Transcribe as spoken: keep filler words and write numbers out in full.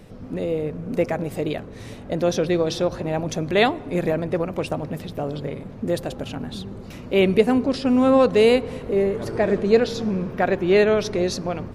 de, de carnicería. Entonces os digo, eso genera mucho empleo y realmente bueno, pues estamos necesitados de, de estas personas. Eh, empieza un curso nuevo de eh, carretilleros, carretilleros, que es bueno,